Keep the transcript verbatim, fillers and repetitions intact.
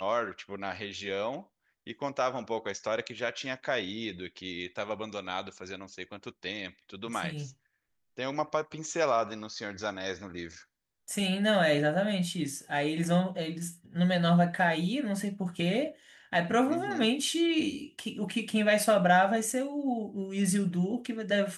menor, tipo, na região, e contava um pouco a história que já tinha caído, que estava abandonado fazia não sei quanto tempo, e tudo mais. Sim. Tem uma pa- pincelada no Senhor dos Anéis no livro. Sim, não, é exatamente isso. Aí eles vão, eles no menor vai cair, não sei por quê. Aí Uhum. provavelmente que, o que quem vai sobrar vai ser o, o Isildur, que deve